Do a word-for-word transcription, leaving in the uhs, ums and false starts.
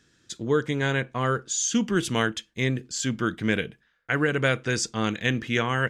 working on it are super smart and super committed. I read about this on N P R,